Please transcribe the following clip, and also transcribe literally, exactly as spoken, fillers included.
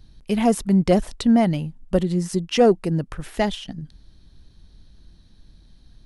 It has been death to many, but it is a joke in the profession.